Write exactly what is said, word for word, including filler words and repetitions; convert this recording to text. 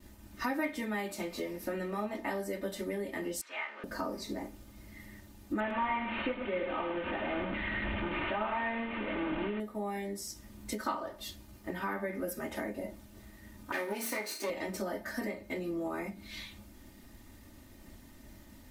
Harvard drew my attention from the moment I was able to really understand what college meant. My mind shifted all of a sudden from stars and unicorns to college, and Harvard was my target. I researched it until I couldn't anymore.